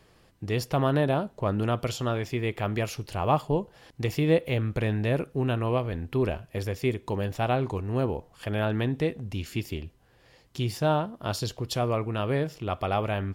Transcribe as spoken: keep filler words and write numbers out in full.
De esta manera, cuando una persona decide cambiar su trabajo, decide emprender una nueva aventura, es decir, comenzar algo nuevo, generalmente difícil. Quizá has escuchado alguna vez la palabra